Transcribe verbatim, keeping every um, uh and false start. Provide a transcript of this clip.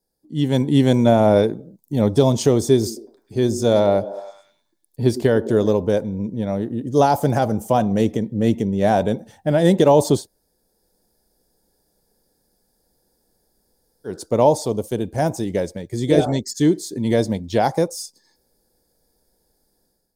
even even uh, you know, Dylan shows his his uh, his character a little bit, and you know, laughing, having fun, making making the ad, and and I think it also, but also the fitted pants that you guys make, because you guys yeah. make suits and you guys make jackets.